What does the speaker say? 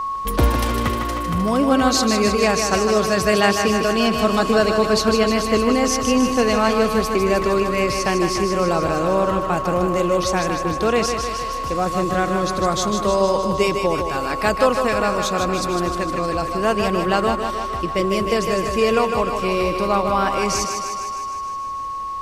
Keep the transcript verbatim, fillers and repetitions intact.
Muy buenos mediodías, saludos desde la sintonía informativa de COPE Soria en este lunes quince de mayo, festividad hoy de San Isidro Labrador, patrón de los agricultores, que va a centrar nuestro asunto de portada. catorce grados ahora mismo en el centro de la ciudad, día nublado y pendientes del cielo porque toda agua es